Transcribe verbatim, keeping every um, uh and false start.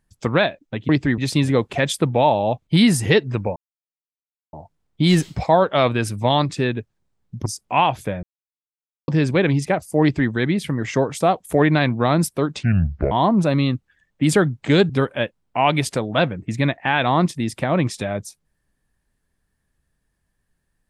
threat. Like forty-three just needs to go catch the ball. He's hit the ball. He's part of this vaunted offense. With his weight, I mean, he's got forty-three ribbies from your shortstop, forty-nine runs, thirteen bombs. I mean, these are good. They're at August eleventh. He's going to add on to these counting stats.